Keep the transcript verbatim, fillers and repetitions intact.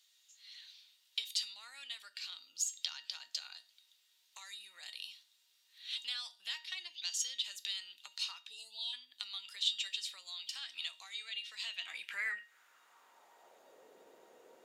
If tomorrow never comes, dot, dot, dot, are you ready? Now, that kind of message has been a popular one among Christian churches for a long time. You know, are you ready for heaven? Are you prayer?